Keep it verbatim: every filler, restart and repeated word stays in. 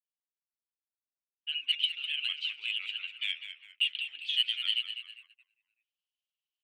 그런데 기도를 마치고 일어서는데 또 혼자는 아니거든.